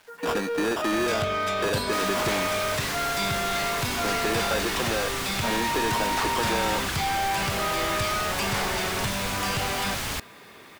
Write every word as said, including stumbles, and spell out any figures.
Sentí decidida a tener el fin. Entonces me parece como algo interesante como